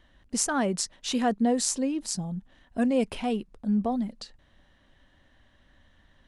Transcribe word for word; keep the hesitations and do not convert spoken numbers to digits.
Besides, she had no sleeves on, only a cape and bonnet.